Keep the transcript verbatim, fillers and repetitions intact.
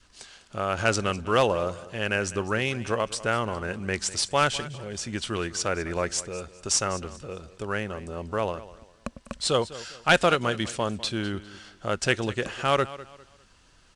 uh, has an umbrella, and as the rain drops down on it and makes the splashing noise, he gets really excited. He likes the, the sound of the, the rain on the umbrella. So I thought it might be fun to uh, take a look at how to